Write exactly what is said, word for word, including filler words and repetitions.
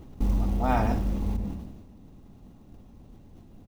หวังว่านะ